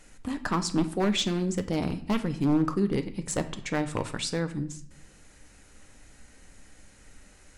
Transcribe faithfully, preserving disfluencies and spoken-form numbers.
That cost me four shillings a day, everything included except a trifle for servants.